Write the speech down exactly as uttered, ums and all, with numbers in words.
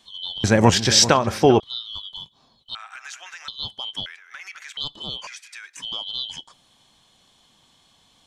Because everyone's just starting to fall apart. And there's one thing that mainly because we used to do it